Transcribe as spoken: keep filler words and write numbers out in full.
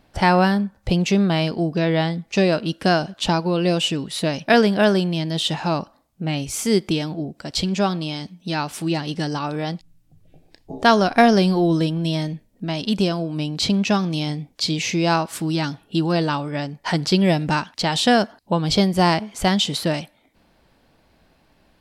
台湾平均每五个人就有一个超过六十五岁。二零二零年的时候，每 四点五 个青壮年要抚养一个老人。到了二零五零年，每 一点五 名青壮年即需要抚养一位老人，很惊人吧？假设我们现在三十岁，